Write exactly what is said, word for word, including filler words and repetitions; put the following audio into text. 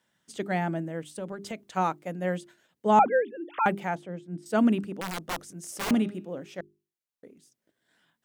Instagram and there's sober TikTok and there's bloggers and podcasters and so many people have books and so many people are sharing stories.